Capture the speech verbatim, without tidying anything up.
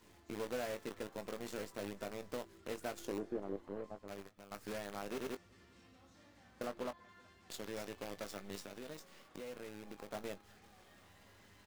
y volver a decir que el compromiso de este ayuntamiento es dar solución a los problemas de la vivienda en la ciudad de Madrid, la colaboración con otras administraciones, y ahí reivindico también